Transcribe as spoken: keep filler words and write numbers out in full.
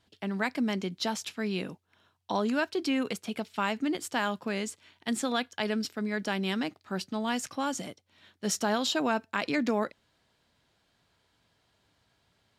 and recommended just for you. All you have to do is take a five-minute style quiz and select items from your dynamic, personalized closet. The styles show up at your door